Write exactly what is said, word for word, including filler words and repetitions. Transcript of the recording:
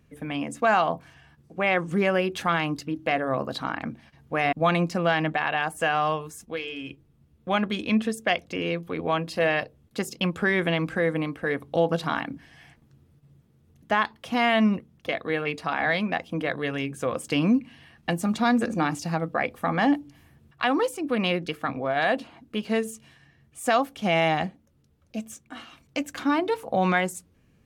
for me as well, we're really trying to be better all the time. We're wanting to learn about ourselves. We want to be introspective. We want to just improve and improve and improve all the time. That can get really tiring. That can get really exhausting. And sometimes it's nice to have a break from it. I almost think we need a different word, because self-care, it's it's kind of almost